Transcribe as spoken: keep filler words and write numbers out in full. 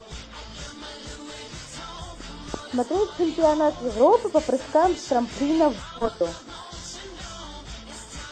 Смотреть чемпионат Европы по прыжкам с трамплина в воду.